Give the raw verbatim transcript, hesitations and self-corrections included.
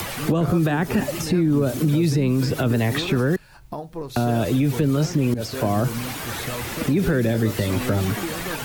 Welcome back to uh, Musings of an Extrovert. Uh, you've been listening thus far. You've heard everything from